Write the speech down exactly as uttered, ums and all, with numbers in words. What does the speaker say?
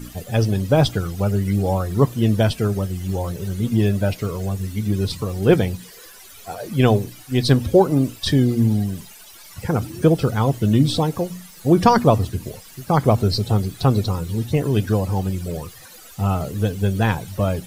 As an investor, whether you are a rookie investor, whether you are an intermediate investor, or whether you do this for a living, uh, you know, it's important to kind of filter out the news cycle. And we've talked about this before. We've talked about this a tons of, tons of times. We can't really drill it home anymore uh, than, than that. But